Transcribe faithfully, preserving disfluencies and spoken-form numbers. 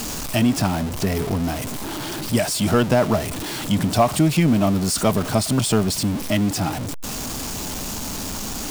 anytime, day or night. Yes, you heard that right. You can talk to a human on the Discover customer service team anytime.